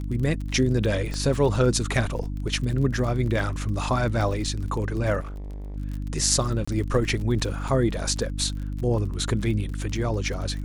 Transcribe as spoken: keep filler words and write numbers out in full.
We met during the day several herds of cattle which men were driving down from the higher valleys in the Cordillera. This sign of the approaching winter hurried our steps more than was convenient for geologizing.